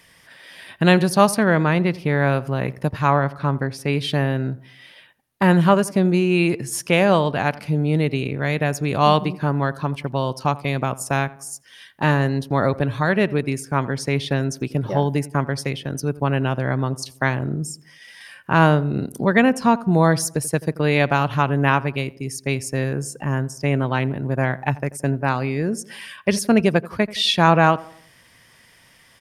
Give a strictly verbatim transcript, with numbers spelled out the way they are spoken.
And I'm just also reminded here of, like, the power of conversation and how this can be scaled at community, right? As we all Mhm. become more comfortable talking about sex and more open-hearted with these conversations, we can Yeah. hold these conversations with one another amongst friends. Um, we're going to talk more specifically about how to navigate these spaces and stay in alignment with our ethics and values. I just want to give a quick shout out